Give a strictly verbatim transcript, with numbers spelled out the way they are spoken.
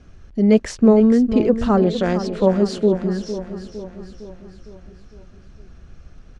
The next moment he apologized for his rudeness.